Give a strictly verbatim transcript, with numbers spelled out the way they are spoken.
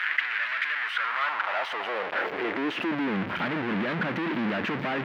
मुसलमान घरा सोजून एकोणीस दिन आणि भुरग्यां खातीर ईदाच्यो पार्टी